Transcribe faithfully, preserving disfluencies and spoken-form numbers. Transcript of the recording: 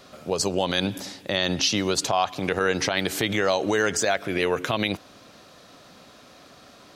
was a woman, and she was talking to her and trying to figure out where exactly they were coming from.